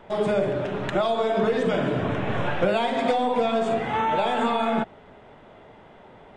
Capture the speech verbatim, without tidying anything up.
To Melbourne, Brisbane. But it ain't the Gold Coast, it ain't home.